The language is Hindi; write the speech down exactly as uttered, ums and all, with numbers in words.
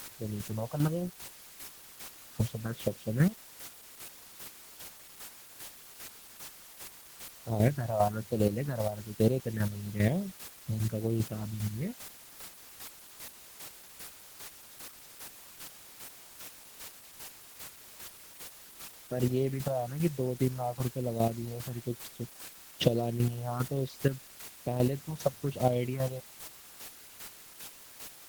Kunin ko na ako lang yan. Kung sa dark section में और घर वालों से ले ले, घर वालों से तेरे इतना नहीं रहे, इनका कोई हिसाब नहीं है। पर ये भी तो है ना कि दो तीन लाख रुपए लगा दिए फिर कुछ चला नहीं है। यहाँ तो इससे पहले तो सब कुछ आइडिया है,